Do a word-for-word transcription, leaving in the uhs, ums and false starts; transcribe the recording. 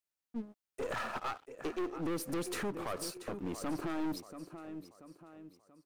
It, it, there's there's two parts of me. Sometimes, sometimes, sometimes, sometimes.